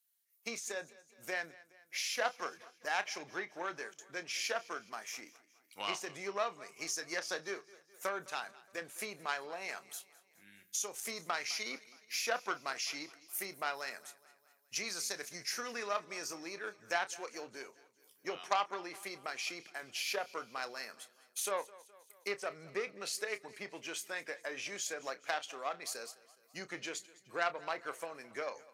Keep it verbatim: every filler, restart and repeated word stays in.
He said, then shepherd, the actual Greek word there, then shepherd my sheep. Wow. He said, do you love me? He said, yes, I do. Third time, then feed my lambs. Mm. So feed my sheep, shepherd my sheep, feed my lambs. Jesus said, if you truly love me as a leader, that's what you'll do. You'll wow. properly feed my sheep and shepherd my lambs. So it's a big mistake when people just think that, as you said, like Pastor Rodney says, you could just grab a microphone and go.